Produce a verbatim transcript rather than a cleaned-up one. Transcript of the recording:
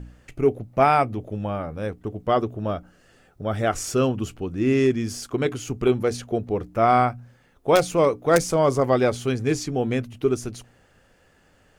preocupado com uma, né, preocupado com uma, uma reação dos poderes? Como é que o Supremo vai se comportar? Qual é a sua, quais são as avaliações nesse momento de toda essa discussão?